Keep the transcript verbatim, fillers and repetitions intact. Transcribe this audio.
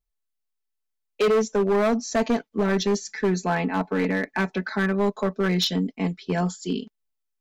It is the world's second largest cruise line operator after Carnival Corporation and P L C.